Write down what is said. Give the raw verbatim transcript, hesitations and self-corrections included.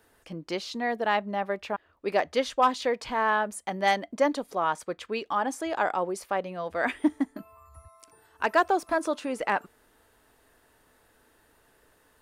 conditioner that I've never tried. We got dishwasher tabs and then dental floss, which we honestly are always fighting over. I got those pencil trees at